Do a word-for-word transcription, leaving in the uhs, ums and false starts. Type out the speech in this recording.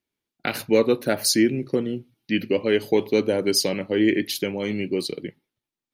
اخبار را تفسیر می‌کنیم، دیدگاه‌های خود را در رسانه‌های اجتماعی می‌گذاریم